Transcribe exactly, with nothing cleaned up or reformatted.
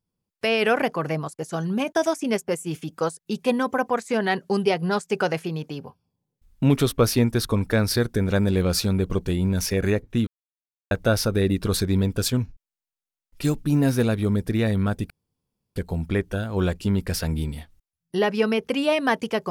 Pero recordemos que son métodos inespecíficos y que no proporcionan un diagnóstico definitivo. Muchos pacientes con cáncer tendrán elevación de proteína C reactiva, la tasa de eritrosedimentación. ¿Qué opinas de la biometría hemática completa o la química sanguínea? La biometría hemática